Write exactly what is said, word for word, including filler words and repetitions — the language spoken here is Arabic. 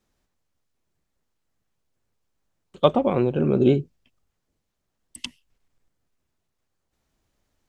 اه طبعا ريال مدريد.